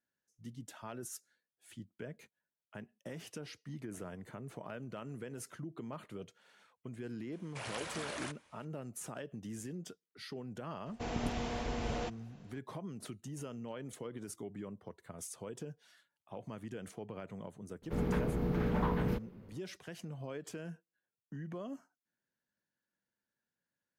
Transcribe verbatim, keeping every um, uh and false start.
digitales Feedback ein echter Spiegel sein kann, vor allem dann, wenn es klug gemacht wird. Und wir leben heute in anderen Zeiten, die sind schon da. Ähm, willkommen zu dieser neuen Folge des Go Beyond Podcasts. Heute auch mal wieder in Vorbereitung auf unser Gipfeltreffen. Ähm, wir sprechen heute über